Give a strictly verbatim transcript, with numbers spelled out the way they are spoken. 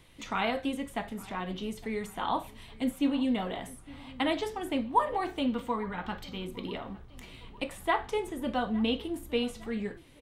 Try out these acceptance strategies for yourself and see what you notice. And I just want to say one more thing before we wrap up today's video. Acceptance is about making space for your